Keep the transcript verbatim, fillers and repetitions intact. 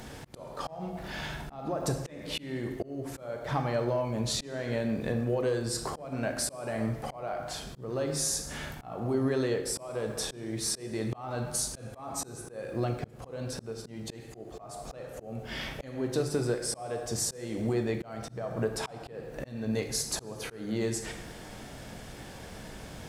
dot com. I'd like to thank you all for coming along and sharing in, in what is quite an exciting product release. Uh, we're really excited to see the advantage, advances that Link have put into this new G four Plus platform, and we're just as excited to see where they're going to be able to take it in the next two or three years.